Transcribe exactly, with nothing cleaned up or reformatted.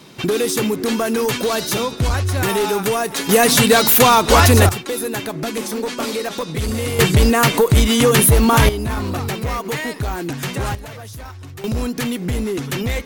Ndoleshe mutumba no kwacho Nalelo bwacho Yashida kufwa kwacho Na chipeze na kabage chungo pangira po bine Binako ili yonse mai namba Takwabo kukana Umuntu ni bini